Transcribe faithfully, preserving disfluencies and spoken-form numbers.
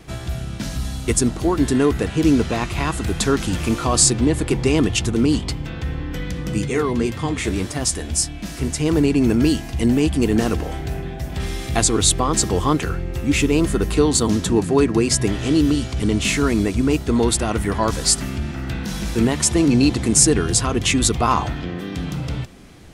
It's important to note that hitting the back half of the turkey can cause significant damage to the meat. The arrow may puncture the intestines, contaminating the meat and making it inedible. As a responsible hunter, you should aim for the kill zone to avoid wasting any meat and ensuring that you make the most out of your harvest. The next thing you need to consider is how to choose a bow.